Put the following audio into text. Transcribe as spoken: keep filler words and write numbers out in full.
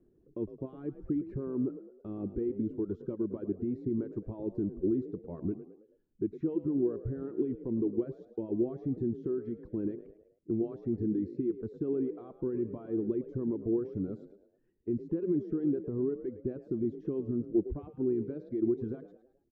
of five preterm uh, babies were discovered by the D C Metropolitan Police Department. The children were apparently from the West uh, Washington Surgery Clinic in Washington, D C, a facility operated by the late-term abortionist. Instead of ensuring that the horrific deaths of these children were properly investigated, which is actually